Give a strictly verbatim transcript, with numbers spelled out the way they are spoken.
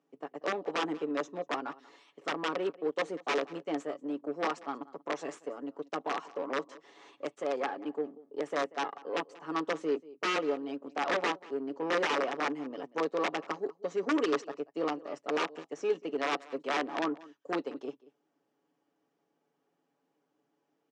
että, että onko vanhempi myös mukana. Että varmaan riippuu tosi paljon, että miten se niin kuin huostaanottoprosessi on niin kuin tapahtunut. Että se, ja, niin kuin, ja se, että lapsethan on tosi paljon, niin kuin, tai ovatkin niin kuin lojaalia vanhemmille. Että voi tulla vaikka hu, tosi hurjistakin tilanteista lapset, ja siltikin ne lapsetkin aina on kuitenkin